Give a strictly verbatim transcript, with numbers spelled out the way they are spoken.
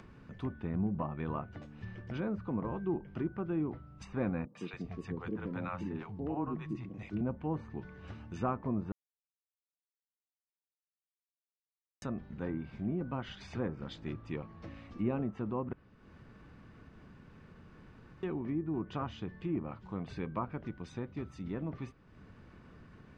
tu temu bavila. Ženskom rodu pripadaju sve nesrećnice koje trpe nasilje u porodici i na poslu. Zakon za da ih nije baš sve zaštitio. I Anica Dobra je u vidu čaše piva kojom su je bahati posetioci jednog festivala